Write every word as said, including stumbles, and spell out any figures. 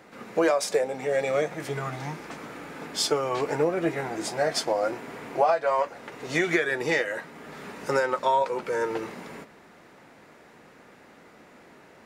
we all standing here anyway, if you know what I mean. So in order to get into this next one, why don't you get in here and then I'll open